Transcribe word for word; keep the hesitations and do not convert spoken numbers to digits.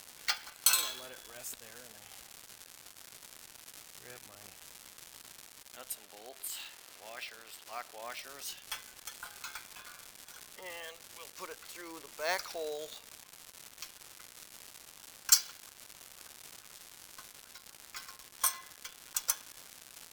And I let it rest there, and I grab my nuts and bolts, washers, lock washers, and we'll put it through the back hole.